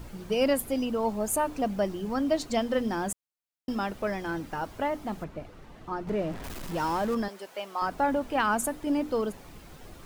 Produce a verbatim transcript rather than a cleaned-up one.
ಇದೇ ರಸ್ತೆಲಿರೋ ಹೊಸ ಕ್ಲಬ್ಬಲ್ಲಿ ಒಂದಷ್ಟು ಜನರನ್ನ ಮಾಡ್ಕೊಳ್ಳೋಣ ಅಂತ ಪ್ರಯತ್ನ ಪಟ್ಟೆ, ಆದರೆ ಯಾರೂ ನನ್ನ ಜೊತೆ ಮಾತಾಡೋಕೆ ಆಸಕ್ತಿನೇ ತೋರಿಸ್